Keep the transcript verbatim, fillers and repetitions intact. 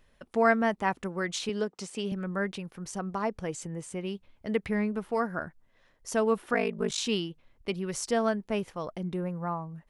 For a month afterwards, she looked to see him emerging from some by-place in the city and appearing before her. So afraid was she that he was still unfaithful and doing wrong.